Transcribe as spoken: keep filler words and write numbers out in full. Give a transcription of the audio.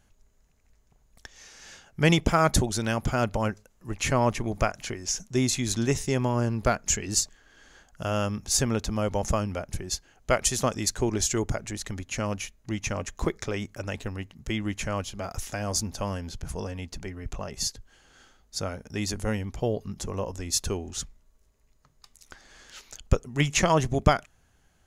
Many power tools are now powered by rechargeable batteries. These use lithium-ion batteries, um, similar to mobile phone batteries. Batteries like these cordless drill batteries can be charged, recharged quickly, and they can re be recharged about a thousand times before they need to be replaced. So these are very important to a lot of these tools. But rechargeable bat